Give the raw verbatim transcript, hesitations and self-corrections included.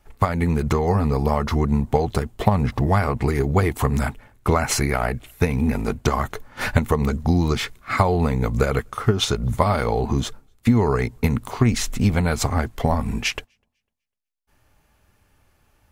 Finding the door and the large wooden bolt, I plunged wildly away from that glassy-eyed thing in the dark, and from the ghoulish howling of that accursed viol whose fury increased even as I plunged.